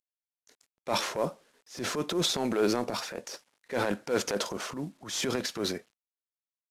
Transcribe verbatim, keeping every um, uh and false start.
Parfois, ces photos semblent imparfaites, car elles peuvent être floues ou surexposées.